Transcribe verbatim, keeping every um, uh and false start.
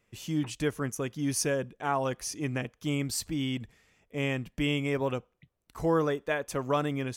huge difference, like you said, Alex, in that game speed and being able to correlate that to running in a